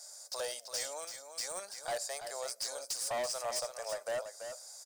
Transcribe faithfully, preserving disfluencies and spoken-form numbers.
play Dune, Dune, I think it was Dune two thousand or something like that.